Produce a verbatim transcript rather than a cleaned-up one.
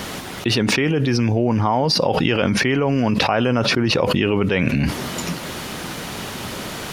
Ich empfehle diesem Hohen Haus auch Ihre Empfehlungen und teile natürlich auch Ihre Bedenken.